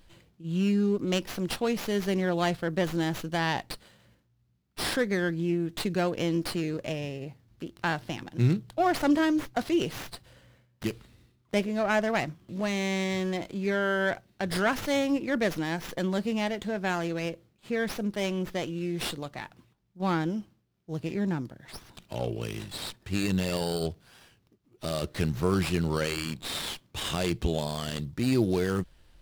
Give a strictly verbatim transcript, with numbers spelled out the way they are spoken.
you make some choices in your life or business that trigger you to go into a, a famine mm-hmm. or sometimes a feast. Yep. They can go either way. When you're addressing your business and looking at it to evaluate, here are some things that you should look at. One, look at your numbers. Always. P and L, uh, conversion rates, pipeline. Be aware.